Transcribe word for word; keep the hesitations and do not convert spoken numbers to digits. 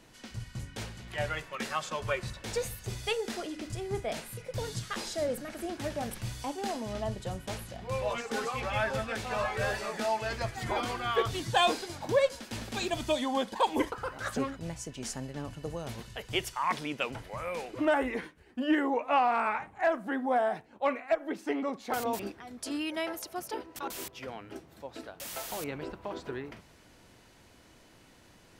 Yeah, very funny. Household waste. Just think what you could do with this. You could go on chat shows, magazine programmes. Everyone will remember John Foster. fifty thousand quid? But you never thought you were worth that much. That's the message you're sending out to the world. It's hardly the world. Mate, you are everywhere, on every single channel. And do you know Mister Foster? John Foster. Oh yeah, Mister Foster, he...